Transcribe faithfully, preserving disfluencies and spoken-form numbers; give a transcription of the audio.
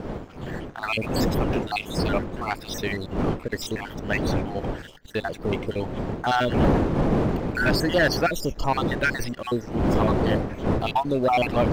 Um, it's kind of nice, so I'm gonna have to soon quickly have to make some more. So that's pretty cool. Um, uh, so yeah, so that's the target. That is the overall target. Uh, on the way, like